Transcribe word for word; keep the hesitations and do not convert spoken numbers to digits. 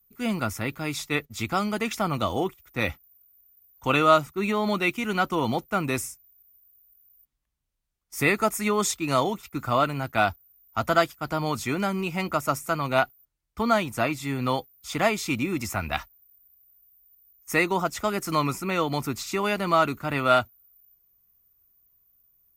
保育園が再開して時間ができたのが大きくて、これは副業もできるなと思ったんです。生活様式が大きく変わる中、働き方も柔軟に変化させたのが、都内在住の白石隆二さんだ。生後はちかげつの娘を持つ父親でもある彼は、